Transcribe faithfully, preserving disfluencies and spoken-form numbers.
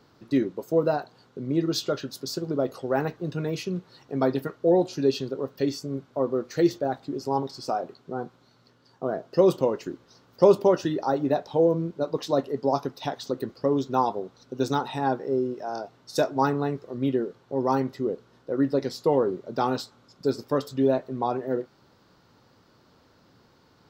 do. Before that, the meter was structured specifically by Quranic intonation and by different oral traditions that were facing or were traced back to Islamic society, right? Okay, prose poetry. Prose poetry, that is that poem that looks like a block of text, like a prose novel, that does not have a uh, set line length or meter or rhyme to it, that reads like a story. Adonis does the first to do that in modern Arabic.